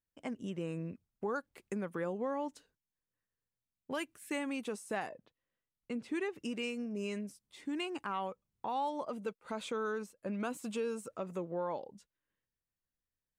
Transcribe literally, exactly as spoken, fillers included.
and eating work in the real world? Like Sammy just said, intuitive eating means tuning out all of the pressures and messages of the world.